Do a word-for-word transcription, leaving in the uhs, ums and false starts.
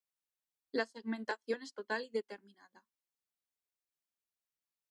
La segmentación es total y determinada.